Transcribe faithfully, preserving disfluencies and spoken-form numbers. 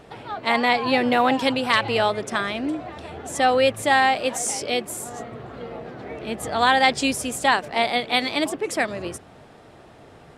and that you know no one can be happy all the time. So it's uh, it's it's it's a lot of that juicy stuff, and and, and it's a Pixar movie.